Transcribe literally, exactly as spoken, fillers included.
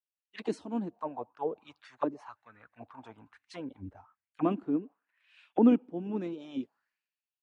이렇게 선언했던 것도 이 두 가지 사건의 공통적인 특징입니다. 그만큼 오늘 본문의 이